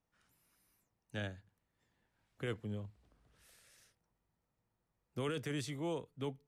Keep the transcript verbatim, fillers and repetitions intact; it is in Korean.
네, 그랬군요. 노래 들으시고 녹